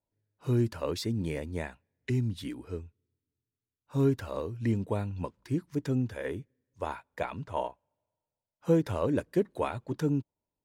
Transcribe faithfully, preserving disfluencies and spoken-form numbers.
hơi thở sẽ nhẹ nhàng, êm dịu hơn. Hơi thở liên quan mật thiết với thân thể và cảm thọ. Hơi thở là kết quả của thân